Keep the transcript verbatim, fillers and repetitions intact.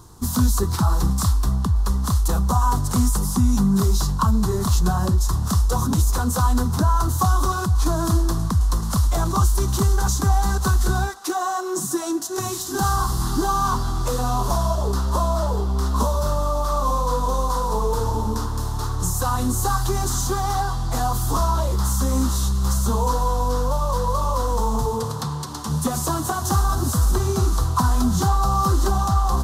Füße kalt, der Bart ist ziemlich angeknallt, doch nichts kann seinen Plan verrücken. Er muss die Kinder schnell beglücken. Singt nicht la, la, er ho, ho, ho. Sein Sack ist schwer, er freut sich so. Der Santa tanzt wie ein Jojo.